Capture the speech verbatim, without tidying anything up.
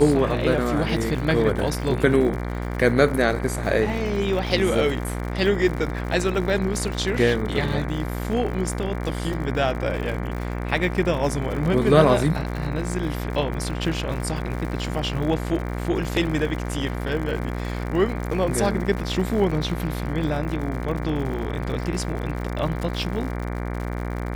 هو قصة حقيقية في واحد في المغرب أصلا وكانوا كان مبني على قصة حقيقية. أيوة حلو قوي، حلو جدا. عايز أقول لك بقى إن ويستر تشيرش يعني فوق مستوى التقييم بتاع ده، يعني حاجة كده عظمة. المهم والله العظيم هنزل الف... اه ويستر تشيرش أنصحك إنك أنت تشوفه عشان هو فوق فوق الفيلم ده بكتير، فاهم يعني. المهم أنا أنصحك إنك أنت تشوفه، وأنا هشوف الفيلمين اللي عندي. وبرضه أنت قلت لي اسمه أنتاتشبل.